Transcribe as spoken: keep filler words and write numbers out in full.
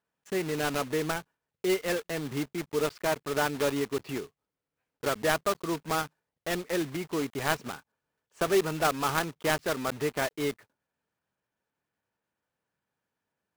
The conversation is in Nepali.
सय निनानब्बेमा एएलएमभीपी पुरस्कार प्रदान गरिएको थियो र व्यापक रूपमा एमएलबीको इतिहासमा सबैभन्दा महान क्याचर मध्येका एक